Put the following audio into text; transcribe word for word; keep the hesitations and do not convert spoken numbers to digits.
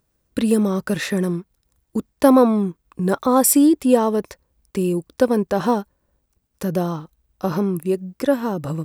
प्रियमाकर्षणम् उत्तमं न आसीत् यावत् ते उक्तवन्तः तदा अहं व्यग्रः अभवम्।